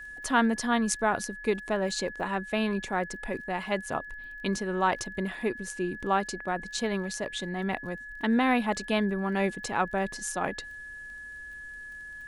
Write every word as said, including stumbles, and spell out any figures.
time the tiny sprouts of good fellowship that have vainly tried to poke their heads up into the light had been hopelessly blighted by the chilling reception they met with, and Mary had again been won over to Alberta's side.